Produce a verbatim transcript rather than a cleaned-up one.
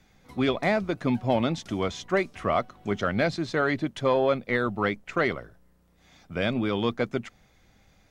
We'll add the components to a straight truck, which are necessary to tow an air brake trailer. Then we'll look at the